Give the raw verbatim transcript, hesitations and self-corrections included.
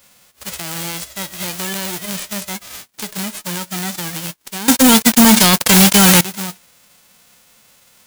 तो regular Insta तो तुम्हें फॉलो करना जरूरी है। यहाँ तो वैसे तुम्हें जॉब करने के लिए ऑलरेडी तुम